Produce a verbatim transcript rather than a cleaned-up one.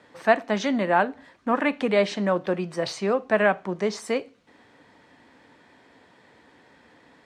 L'oferta general no requereixen autorització per a poder ser